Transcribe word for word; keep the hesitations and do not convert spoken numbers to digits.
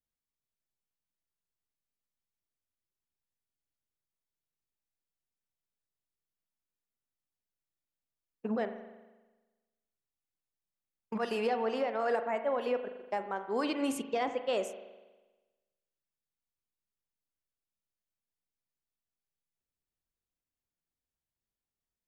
Bueno, Bolivia, Bolivia, no, La Paz es de Bolivia, porque Katmandú yo ni siquiera sé qué es.